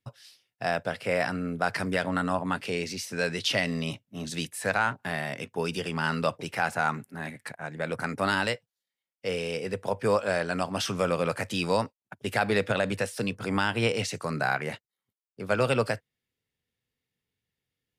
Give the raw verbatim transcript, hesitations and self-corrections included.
eh, perché va a cambiare una norma che esiste da decenni in Svizzera eh, e poi di rimando applicata eh, a livello cantonale, e, ed è proprio eh, la norma sul valore locativo, applicabile per le abitazioni primarie e secondarie. Il valore locativo